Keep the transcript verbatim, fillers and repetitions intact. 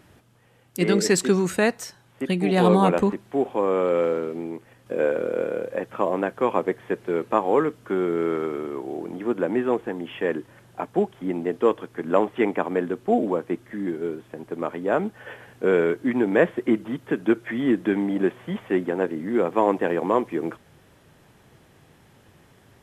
Et, et donc c'est ce que vous faites régulièrement pour, euh, voilà, à Pau. C'est pour euh, euh, être en accord avec cette parole que, au niveau de la maison Saint-Michel à Pau, qui n'est autre que l'ancien Carmel de Pau, où a vécu euh, Sainte Mariam, euh, une messe est dite depuis deux mille six, et il y en avait eu avant, antérieurement, puis un